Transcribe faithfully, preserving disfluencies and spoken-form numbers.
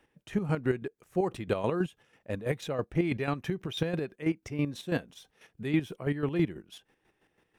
two hundred forty dollars, and X R P down two percent at eighteen cents. These are your leaders.